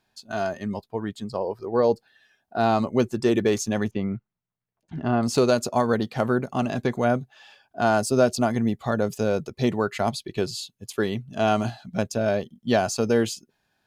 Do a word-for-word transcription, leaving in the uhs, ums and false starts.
uh, in multiple regions all over the world um, with the database and everything. Um, so that's already covered on Epic Web. Uh, so that's not going to be part of the the paid workshops because it's free. Um, but uh, yeah, so there's